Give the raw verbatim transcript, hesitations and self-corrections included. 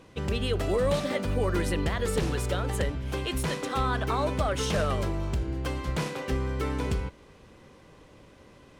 Media World Headquarters in Madison, Wisconsin, it's the Todd Alba Show.